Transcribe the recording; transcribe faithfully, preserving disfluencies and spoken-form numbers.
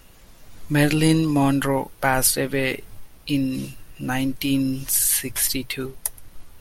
Marilyn Monroe passed away in nineteen sixty-two.